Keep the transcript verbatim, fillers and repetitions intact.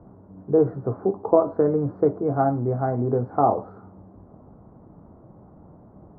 There is a food court selling Sekihan behind Lyden's house.